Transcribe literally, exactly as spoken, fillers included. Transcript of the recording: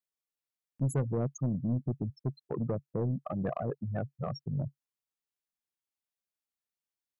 Diese Wertung diente dem Schutz vor Überfällen an der alten Heerstraße noch.